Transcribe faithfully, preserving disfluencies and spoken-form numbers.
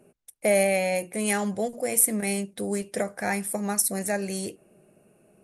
é, ganhar um bom conhecimento e trocar informações ali